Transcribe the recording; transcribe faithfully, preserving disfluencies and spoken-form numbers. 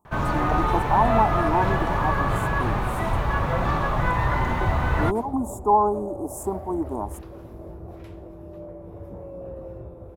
Because I want Naomi to have her space. Naomi's story is simply this.